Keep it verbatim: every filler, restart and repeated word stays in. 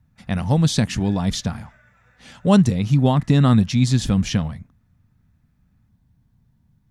and a homosexual lifestyle. One day, he walked in on a Jesus film showing.